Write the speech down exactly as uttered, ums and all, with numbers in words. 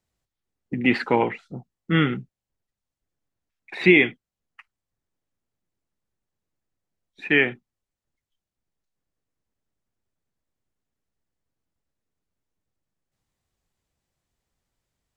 il discorso. Mm, sì, sì,